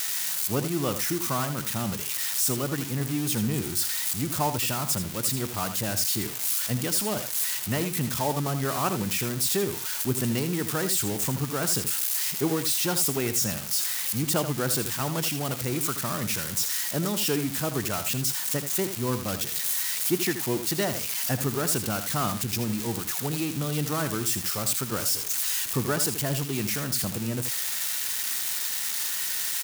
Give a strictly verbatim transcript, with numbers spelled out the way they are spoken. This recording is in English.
Whether you love true crime or comedy, celebrity interviews or news, you call the shots on what's in your podcast queue. And guess what? Now you can call them on your auto insurance too, with the Name Your Price tool from Progressive. It works just the way it sounds. You tell Progressive how much you want to pay for car insurance, and they'll show you coverage options that fit your budget. Get your quote today at Progressive dot com to join the over twenty-eight million drivers who trust Progressive. Progressive Casualty Insurance Company and